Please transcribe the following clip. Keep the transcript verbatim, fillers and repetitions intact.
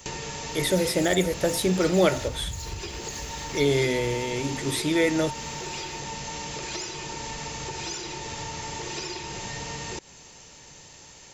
esos escenarios están siempre muertos. Eh, inclusive no